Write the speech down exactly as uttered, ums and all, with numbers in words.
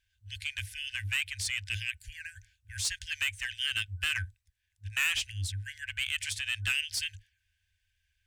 looking to fill their vacancy at the hot corner or simply make their lineup better. The Nationals are rumored to be interested in Donaldson,